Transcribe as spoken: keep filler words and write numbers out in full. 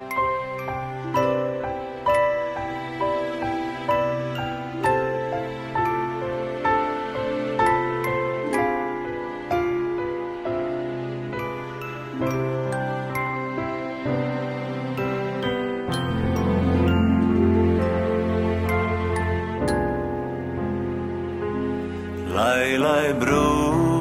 Lai, lai, bro.